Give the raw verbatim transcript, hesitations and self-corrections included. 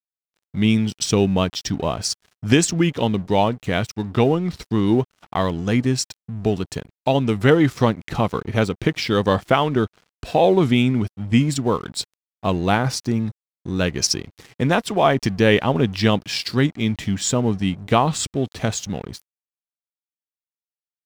means so much to us. This week on the broadcast, we're going through our latest bulletin. On the very front cover, it has a picture of our founder, Paul Levine, with these words, "A lasting legacy." And that's why today I want to jump straight into some of the gospel testimonies